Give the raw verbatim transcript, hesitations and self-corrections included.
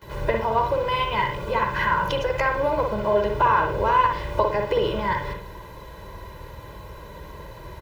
เป็นเพราะว่าคุณแม่เนี่ยอยากหากิจกรรมร่วมกับคุณโอหรือเปล่าหรือว่าปกติเนี่ย